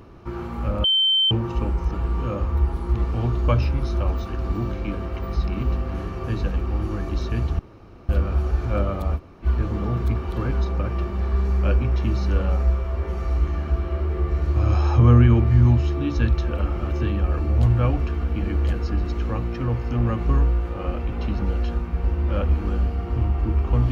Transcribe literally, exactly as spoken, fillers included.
Also, uh, the old fascist house, if you look here, you can see it. As I already said, uh, uh, it has no big cracks, but uh, it is uh, uh, very obviously that uh, they are worn out. Here you can see the structure of the rubber. Uh, it is not uh, even in good condition.